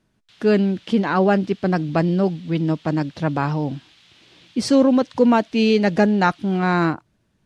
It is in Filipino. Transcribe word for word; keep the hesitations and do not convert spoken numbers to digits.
ken kinaawan ti panagbannog wenno panagtrabaho. Isurumot ko mati naganak nga